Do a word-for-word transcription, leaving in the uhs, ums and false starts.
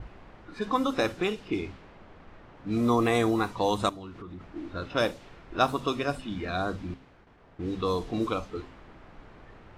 Secondo te perché non è una cosa molto diffusa? Cioè, la fotografia di nudo, comunque la fotografia